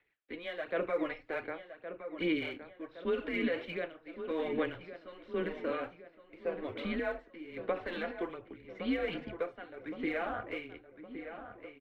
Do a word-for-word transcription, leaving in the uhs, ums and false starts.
tenía la carpa con estaca, eh, por suerte la chica nos dijo, bueno, si son solo esas, esas mochilas, eh, pásenlas por la policía y si pasan la P C A, eh, la P C A eh,